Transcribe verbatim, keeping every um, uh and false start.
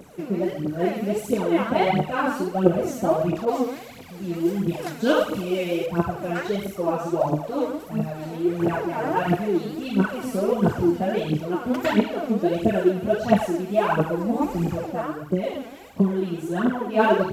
e quella di una riflessione aperta sul valore storico di un viaggio che Papa Francesco ha svolto negli Arabia Uniti, ma è solo un appuntamento, un appuntamento appunto all'interno di un processo di dialogo molto importante con l'Islam, un dialogo